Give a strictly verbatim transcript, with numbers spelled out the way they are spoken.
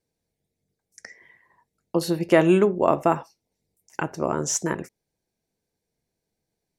Och så fick jag lova att vara en snäll.